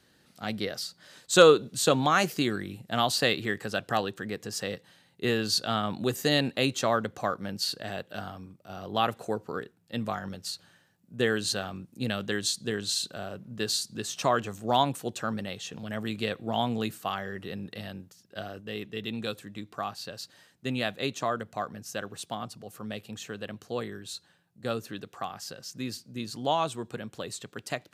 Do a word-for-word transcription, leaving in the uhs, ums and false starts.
I guess. So, so my theory, and I'll say it here because I'd probably forget to say it, is um, within H R departments at um, a lot of corporate environments, there's um, you know there's there's uh, this this charge of wrongful termination. Whenever you get wrongly fired and and uh, they they didn't go through due process, then you have H R departments that are responsible for making sure that employers go through the process. These these laws were put in place to protect